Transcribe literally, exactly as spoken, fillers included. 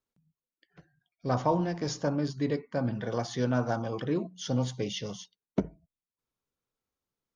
La fauna que està més directament relacionada amb el riu són els peixos.